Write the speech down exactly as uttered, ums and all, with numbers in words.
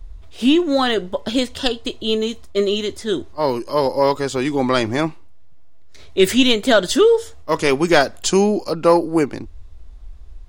He wanted his cake to eat it and eat it too. Oh, oh, okay. So you gonna blame him? If he didn't tell the truth? Okay, we got two adult women